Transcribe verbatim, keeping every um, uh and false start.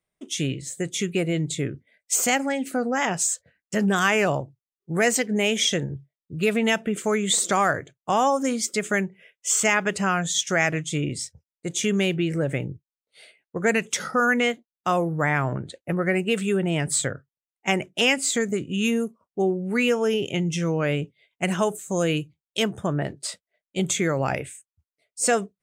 that you get into, settling for less, denial, resignation, giving up before you start, all these different sabotage strategies that you may be living. We're going to turn it around and we're going to give you an answer, an answer that you will really enjoy and hopefully implement into your life. So